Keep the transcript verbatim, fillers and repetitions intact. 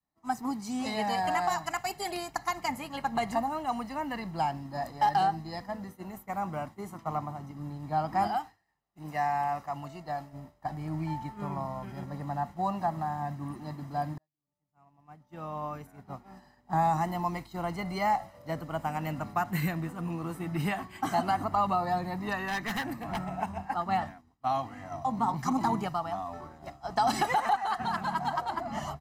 Mas Buji yeah. gitu. Kenapa kenapa itu yang ditekankan sih ngelipat baju? Karena kan Kang Muji kan dari Belanda ya, uh -uh. dan dia kan di sini sekarang berarti setelah Mas Haji meninggal kan uh -uh. tinggal Kang Muji dan Kak Dewi gitu hmm. loh. Biar bagaimanapun karena dulunya di Belanda sama Mama Joyce gitu. Uh, hanya mau make sure aja dia jatuh pada tangan yang tepat yang bisa mengurusi dia. Karena aku tahu bawelnya dia ya kan. Bawel. Bawel. Oh bawel. Kamu tahu dia bawel? Bawel. Ya, tahu.